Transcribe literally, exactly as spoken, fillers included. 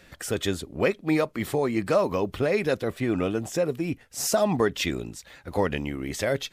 such as Wake Me Up Before You Go Go, played at their funeral instead of the sombre tunes. According to new research,